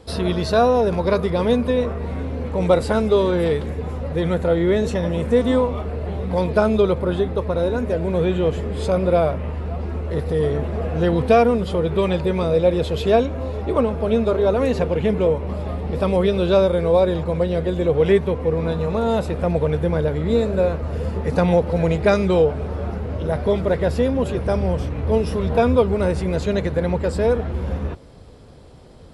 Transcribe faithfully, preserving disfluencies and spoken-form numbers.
Civilizada, democráticamente, conversando de, de nuestra vivencia en el Ministerio, contando los proyectos para adelante. Algunos de ellos Sandra este, le gustaron, sobre todo en el tema del área social, y bueno, poniendo arriba la mesa. Por ejemplo, estamos viendo ya de renovar el convenio aquel de los boletos por un año más, estamos con el tema de la vivienda, estamos comunicando las compras que hacemos y estamos consultando algunas designaciones que tenemos que hacer